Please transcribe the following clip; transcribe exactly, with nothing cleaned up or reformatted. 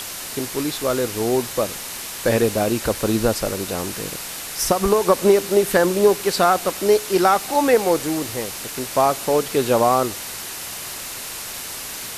लेकिन पुलिस वाले रोड पर पहरेदारी का फरीज़ा सर अंजाम दे रहे हैं। सब लोग अपनी अपनी फैमिलियों के साथ अपने इलाकों में मौजूद हैं, लेकिन पाक फ़ौज के जवान